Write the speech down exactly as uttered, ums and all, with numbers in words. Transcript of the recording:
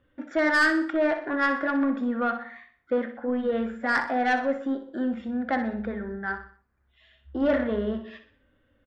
C'era anche un altro motivo per cui essa era così infinitamente lunga. Il re